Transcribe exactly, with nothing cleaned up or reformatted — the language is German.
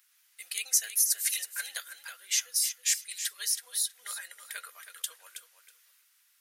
Im Gegensatz zu vielen anderen Parischs spielt Tourismus nur eine untergeordnete Rolle.